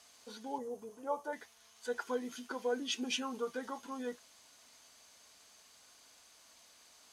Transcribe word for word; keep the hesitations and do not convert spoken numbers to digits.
rozwoju bibliotek zakwalifikowaliśmy się do tego projektu.